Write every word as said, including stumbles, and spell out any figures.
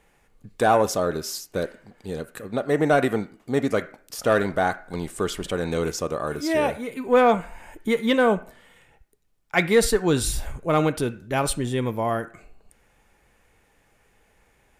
Dallas artists that, you know, not, maybe not even, maybe like starting back when you first were starting to notice other artists yeah, here? Yeah, well, you, you know, I guess it was when I went to Dallas Museum of Art.